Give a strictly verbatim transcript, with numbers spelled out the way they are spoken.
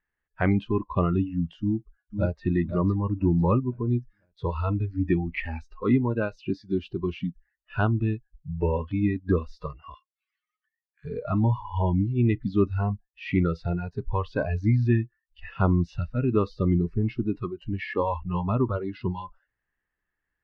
همینطور کانال یوتیوب و تلگرام ما رو دنبال بکنید تا هم به ویدئوکست های ما دسترسی داشته باشید، هم به باقی داستان ها. اما حامی این اپیزود هم شینا صنعت پارس عزیزه که همسفر داستامینوفن شده تا بتونه شاهنامه رو برای شما